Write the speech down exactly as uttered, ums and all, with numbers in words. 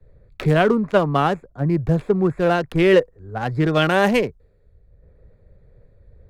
खेळाडूंचा माज आणि धसमुसळा खेळ लाजिरवाणा आहे.